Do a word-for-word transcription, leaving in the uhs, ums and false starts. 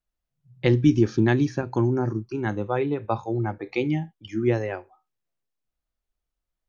El vídeo finaliza con una rutina de baile bajo una pequeña lluvia de agua.